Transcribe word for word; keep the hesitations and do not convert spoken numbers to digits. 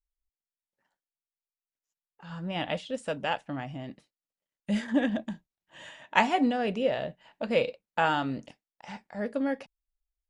Oh man, I should have said that for my hint. I had no idea. Okay, um, Herkimer.